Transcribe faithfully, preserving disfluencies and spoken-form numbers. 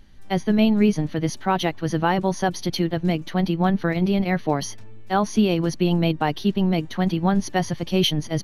As the main reason for this project was a viable substitute of MiG twenty-one for Indian Air Force, L C A was being made by keeping MiG twenty-one specifications as